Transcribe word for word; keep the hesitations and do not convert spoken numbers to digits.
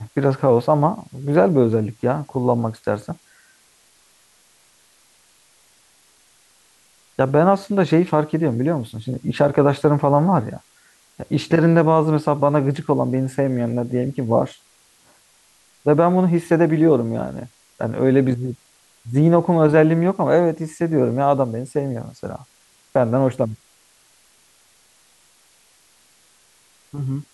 Biraz kaos ama güzel bir özellik ya kullanmak istersen. Ya ben aslında şeyi fark ediyorum biliyor musun? Şimdi iş arkadaşlarım falan var ya. Ya işlerinde bazı mesela bana gıcık olan, beni sevmeyenler diyelim ki var. Ve ben bunu hissedebiliyorum yani. Yani öyle bir zi- zihin okuma özelliğim yok ama evet hissediyorum ya adam beni sevmiyor mesela. Benden hoşlanmıyor. Hı hı.